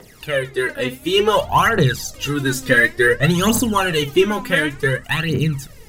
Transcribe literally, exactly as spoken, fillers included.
character, a female artist drew this character, and he also wanted a female character added into